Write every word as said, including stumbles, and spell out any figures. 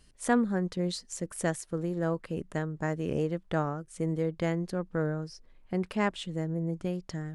Some hunters successfully locate them by the aid of dogs in their dens or burrows and capture them in the daytime.